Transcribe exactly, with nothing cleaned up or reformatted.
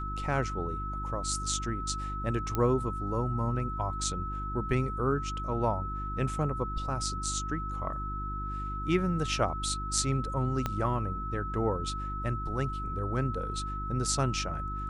casually across the streets, and a drove of low-moaning oxen were being urged along in front of a placid streetcar. Even the shops seemed only yawning their doors and blinking their windows in the sunshine